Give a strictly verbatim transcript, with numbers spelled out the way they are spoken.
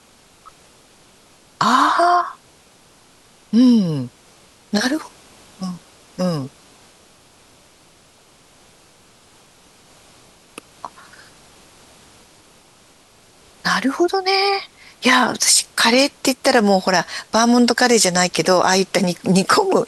ああ、うん。なるほうん、うん。なるほどね。いや、私、カレーって言ったらもうほら、バーモントカレーじゃないけど、ああいった煮、煮込む